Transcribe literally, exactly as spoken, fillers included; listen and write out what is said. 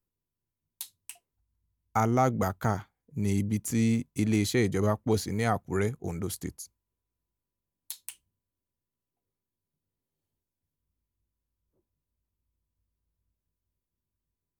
Alágbàká ní ibi tí ilé-iṣẹ́ ìjọba pọ̀ sí ní Àkúrẹ́, Ondo State.